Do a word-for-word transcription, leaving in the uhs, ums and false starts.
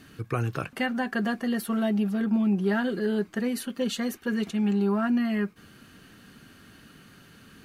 planetar. Chiar dacă datele sunt la nivel mondial, trei sute șaisprezece milioane